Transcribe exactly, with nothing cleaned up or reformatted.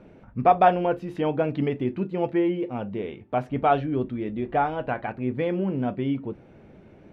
M'pa ba nou menti, c'est un gang qui mettait tout un pays en deuil parce que pas jour yo touye de quarante à quatre-vingts moun dans pays côté.